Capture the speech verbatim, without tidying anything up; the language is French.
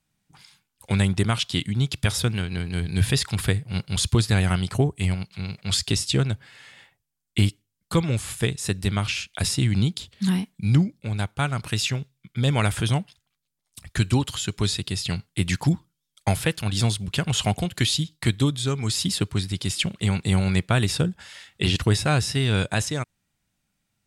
on a une démarche qui est unique. Personne ne, ne, ne fait ce qu'on fait. On, on se pose derrière un micro et on, on, on se questionne. Et comme on fait cette démarche assez unique, ouais. nous, on n'a pas l'impression, même en la faisant, que d'autres se posent ces questions. Et du coup, en fait, en lisant ce bouquin, on se rend compte que si, que d'autres hommes aussi se posent des questions et on et on n'est pas les seuls. Et j'ai trouvé ça assez, euh, assez